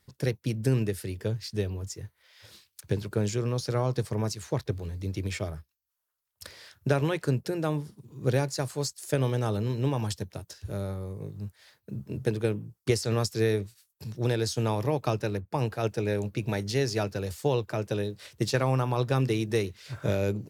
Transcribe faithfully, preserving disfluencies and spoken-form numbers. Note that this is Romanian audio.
trepidând de frică și de emoție. Pentru că în jurul nostru erau alte formații foarte bune din Timișoara. Dar noi cântând, am, reacția a fost fenomenală, nu, nu m-am așteptat. Uh, pentru că piesele noastre, unele sunau rock, altele punk, altele un pic mai jazzy, altele folk, altele... Deci era un amalgam de idei. Uh,